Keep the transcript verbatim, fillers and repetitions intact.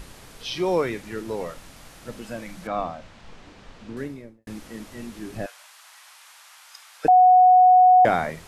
joy of your Lord, representing God. Bring him in, in, into heaven. Guy.